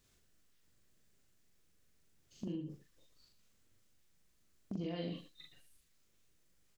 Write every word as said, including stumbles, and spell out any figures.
Mm. Ya, ya.